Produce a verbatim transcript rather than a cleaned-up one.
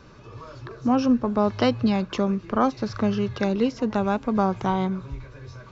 можем поболтать ни о чем просто скажите алиса давай поболтаем